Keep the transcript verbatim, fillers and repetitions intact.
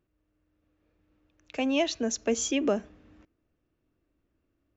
конечно спасибо